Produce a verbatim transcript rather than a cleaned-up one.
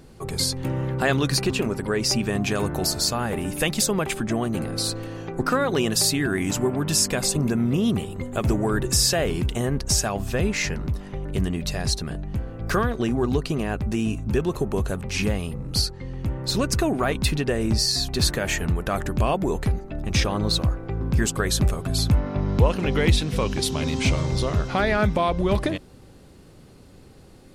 Hi, I'm Lucas Kitchen with the Grace Evangelical Society. Thank you so much for joining us. We're currently in a series where we're discussing the meaning of the word saved and salvation in the New Testament. Currently, we're looking at the biblical book of James. So let's go right to today's discussion with Doctor Bob Wilkin and Sean Lazar. Here's Grace in Focus. Welcome to Grace in Focus. My name's Sean Lazar. Hi, I'm Bob Wilkin.